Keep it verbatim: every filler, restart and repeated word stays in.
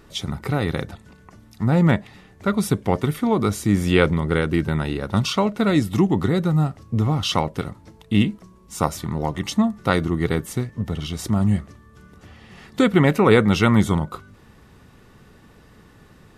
će na kraj reda. Naime, tako se potrefilo da se iz jednog reda ide na jedan šalter, a iz drugog reda na dva šaltera. I, sasvim logično, taj drugi red se brže smanjuje. To je primetila jedna žena iz onog